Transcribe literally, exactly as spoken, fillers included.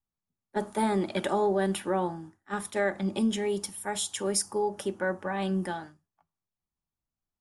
But then it all went wrong after an injury to first choice goalkeeper Bryan Gunn.